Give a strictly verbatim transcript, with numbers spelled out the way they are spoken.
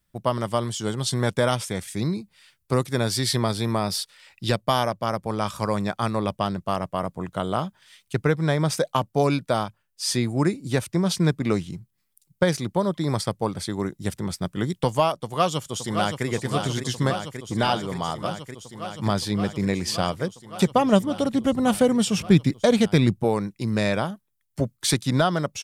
που πάμε να βάλουμε στις ζωές μας είναι μια τεράστια ευθύνη. Πρόκειται να ζήσει μαζί μας για πάρα πάρα πολλά χρόνια, αν όλα πάνε πάρα πάρα πολύ καλά, και πρέπει να είμαστε απόλυτα σίγουροι για αυτή μας την επιλογή. Πες λοιπόν ότι είμαστε απόλυτα σίγουροι για αυτή μας την επιλογή. Το, βα... το βγάζω αυτό το στην άκρη, αυτό γιατί θα το συζητήσουμε την άλλη εβδομάδα μαζί με την Ελισάβετ. Και πάμε να δούμε τώρα τι πρέπει να φέρουμε στο σπίτι. Έρχεται λοιπόν η μέρα που ξεκινάμε να